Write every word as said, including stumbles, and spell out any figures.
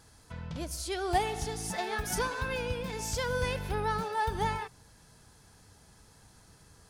It's too late to say I'm sorry. It's too late for all of that.